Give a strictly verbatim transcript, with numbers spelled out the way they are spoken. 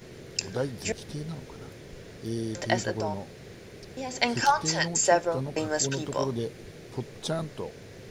as a dog. He has encountered several famous people.